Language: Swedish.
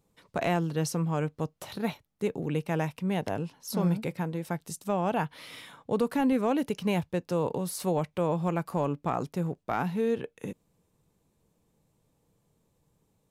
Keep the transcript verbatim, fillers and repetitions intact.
på äldre som har uppåt trettio olika läkemedel. Så mm. mycket kan det ju faktiskt vara. Och då kan det ju vara lite knepigt och, och svårt att hålla koll på alltihopa. Hur...